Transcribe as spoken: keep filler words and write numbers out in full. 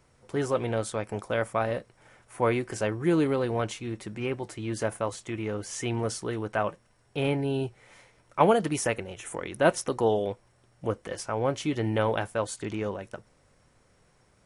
please let me know so I can clarify it for you, because I really, really want you to be able to use F L Studio seamlessly without any... I want it to be second nature for you. That's the goal with this. I want you to know F L Studio like the